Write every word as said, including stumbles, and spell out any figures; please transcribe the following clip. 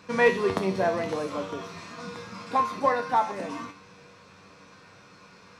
The major league teams have ring delays like this. Come support us, Copperhead.